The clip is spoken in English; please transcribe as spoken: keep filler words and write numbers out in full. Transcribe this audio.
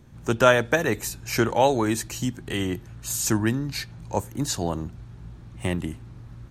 The diabetics should always keep a syringe of insulin handy.